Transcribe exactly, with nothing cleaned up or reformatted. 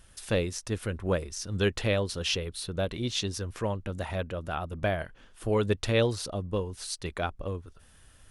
face different ways, and their tails are shaped so that each is in front of the head of the other bear, for the tails of both stick up over them.